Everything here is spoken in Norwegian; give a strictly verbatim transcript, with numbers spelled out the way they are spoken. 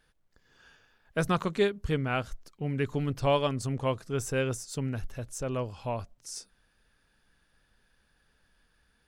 Jeg snakker ikke primært om de kommentarene som karakteriseres som netthets eller hat.